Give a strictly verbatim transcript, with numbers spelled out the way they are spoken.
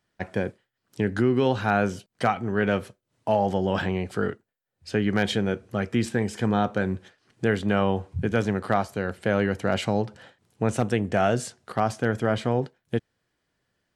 fact that, you know, Google has gotten rid of all the low-hanging fruit. So you mentioned that like these things come up and there's no, it doesn't even cross their failure threshold. When something does cross their threshold, it